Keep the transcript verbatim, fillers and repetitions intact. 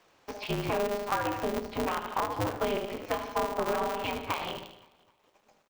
She chose articles to not ultimately a successful guerrilla campaign.